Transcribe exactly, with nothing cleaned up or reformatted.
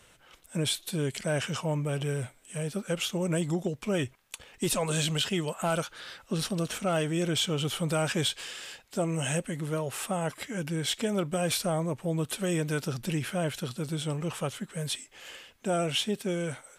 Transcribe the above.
En dat is te krijgen gewoon bij de, ja, heet dat App Store? Nee, Google Play. Iets anders is misschien wel aardig. Als het van dat fraaie weer is zoals het vandaag is, dan heb ik wel vaak de scanner bijstaan op honderdtweeëndertig driehonderdvijftig. Dat is een luchtvaartfrequentie. Daar zitten